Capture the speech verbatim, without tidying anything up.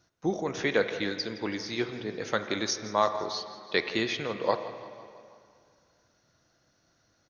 Buch und Federkiel symbolisieren den Evangelisten Markus, der Kirchen und Ordnungen